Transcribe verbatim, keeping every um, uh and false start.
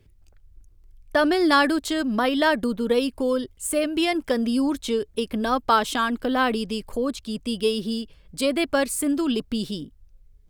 तमिलनाडु च मायिलादुथुरई कोल सेम्बियन कंदियूर च इक नवपाषाण कल्हाड़ी दी खोज कीती गेई ही जेह्‌दे पर सिंधु लिपि ही।